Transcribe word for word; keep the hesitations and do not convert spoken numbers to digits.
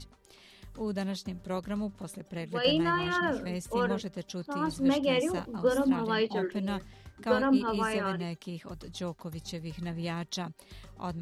U današnjem programu posle pregleda najvažnijih vesti možete čuti izveštaj sa Australian Opena kao i izjave nekih od Đokovićevih navijača.